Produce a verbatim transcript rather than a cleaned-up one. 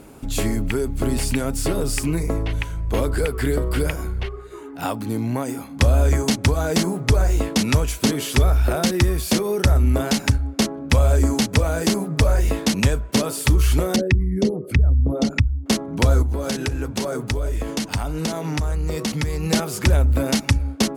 Тебе приснятся сны, пока крепко обнимаю. Баю, баю, бай, ночь пришла, а ей все рано. Баю, баю, бай, непослушна и упряма. Баю, бай, ля-ля, баю, бай, она манит меня взглядом.